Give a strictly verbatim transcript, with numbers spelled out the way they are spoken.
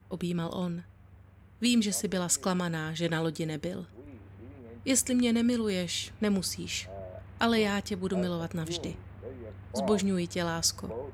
objímal on. Vím, že jsi byla zklamaná, že na lodi nebyl. Jestli mě nemiluješ, nemusíš, ale já tě budu milovat navždy. Zbožňuji tě, lásko.